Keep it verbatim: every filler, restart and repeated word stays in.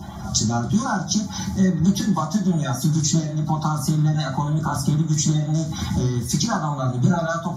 Diyorlar ki e, bütün Batı dünyası güçlerini, potansiyellerini, ekonomik askeri güçlerini, e, fikir adamlarını bir araya topluyorlar.